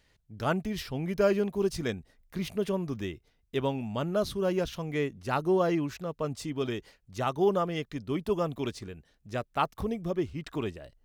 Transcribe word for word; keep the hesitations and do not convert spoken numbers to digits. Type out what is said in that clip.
গানটির সঙ্গীতায়োজন করেছিলেন কৃষ্ণচন্দ্র দে এবং মান্না সুরাইয়ার সঙ্গে ‘জাগো আয়ি উষা পঞ্চি’ বলে ‘জাগো’ নামে একটি দ্বৈত গান করেছিলেন, যা তাৎক্ষণিকভাবে হিট করে যায়।